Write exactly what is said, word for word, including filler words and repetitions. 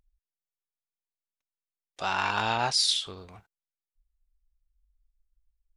Paso.